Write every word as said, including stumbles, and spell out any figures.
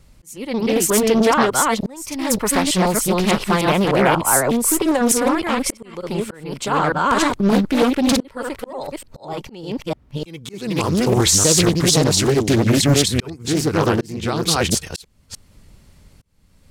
You didn't use LinkedIn Jobs. LinkedIn has professionals you can't find anywhere else, including those who aren't actively looking for a new job, but might be open to the perfect role, like me. In a given month, over seventy percent of LinkedIn users don't visit other LinkedIn job sites.